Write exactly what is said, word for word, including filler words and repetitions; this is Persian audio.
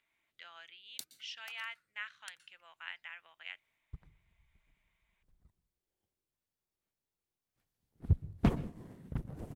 داریم شاید نخواهیم که واقعا در واقعیت